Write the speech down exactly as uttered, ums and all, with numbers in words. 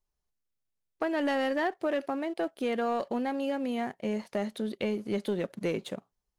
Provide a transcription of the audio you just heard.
Bueno, la verdad, por el momento quiero, una amiga mía está estu- eh, ya estudió, de hecho.